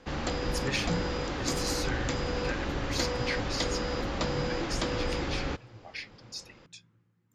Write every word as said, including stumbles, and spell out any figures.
Its mission is to serve the diverse interests of home-based education in Washington State.